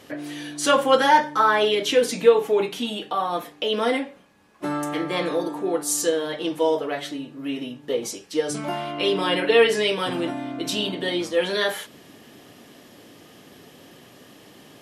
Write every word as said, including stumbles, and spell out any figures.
So for that, I chose to go for the key of A minor, and then all the chords uh, involved are actually really basic. Just A minor, there is an A minor with a G in the bass, there's an F,